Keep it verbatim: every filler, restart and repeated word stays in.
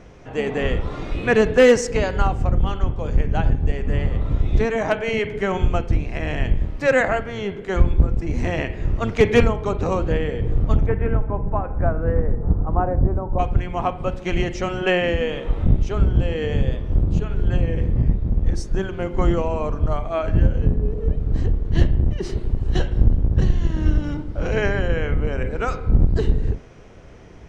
दे दे, मेरे देश के नाफरमानों को हिदायत दे दे। तेरे हबीब के उम्मती हैं, तेरे हबीब के उम्मती हैं, उनके दिलों को धो दे, उनके दिलों को पाक कर दे। हमारे दिलों को अपनी मोहब्बत के लिए चुन ले, चुन ले, चुन ले। इस दिल में कोई और ना आ जाए। ए मेरे रब